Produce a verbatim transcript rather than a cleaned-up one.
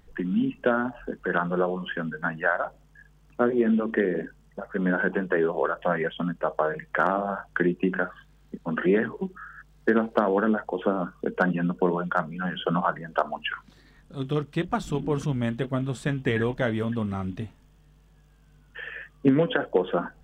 optimistas, esperando la evolución de Nayara, sabiendo que las primeras setenta y dos horas todavía son etapas delicadas, críticas y con riesgo, pero hasta ahora las cosas están yendo por buen camino y eso nos alienta mucho. Doctor, ¿qué pasó por su mente cuando se enteró que había un donante? Y muchas cosas.